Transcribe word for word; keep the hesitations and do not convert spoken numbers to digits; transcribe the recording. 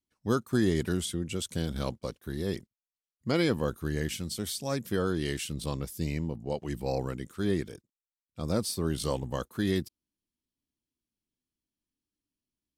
We're creators who just can't help but create. Many of our creations are slight variations on a theme of what we've already created. Now that's the result of our creativity.